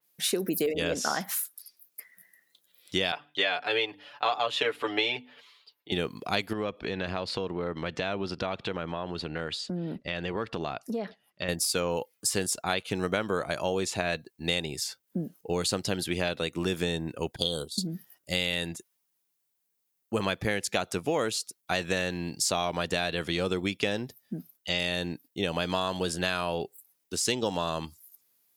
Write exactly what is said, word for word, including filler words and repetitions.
she'll be doing yes. in life. Yeah, yeah. I mean, I'll, I'll share for me. You know, I grew up in a household where my dad was a doctor, my mom was a nurse, mm. and they worked a lot. Yeah. And so since I can remember, I always had nannies, mm. or sometimes we had like live-in au pairs. Mm-hmm. And when my parents got divorced, I then saw my dad every other weekend. Mm. And, you know, my mom was now the single mom